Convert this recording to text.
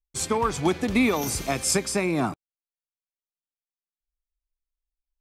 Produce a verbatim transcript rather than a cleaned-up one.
Stores with the deals at six a m